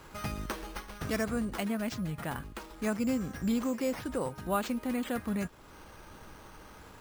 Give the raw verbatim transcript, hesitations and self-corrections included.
여러분 안녕하십니까? 여기는 미국의 수도 워싱턴에서 보내